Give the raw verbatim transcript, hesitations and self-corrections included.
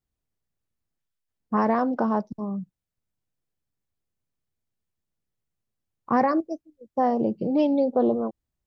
आराम कहा था। आराम कैसे होता है लेकिन, नहीं नहीं पहले मैं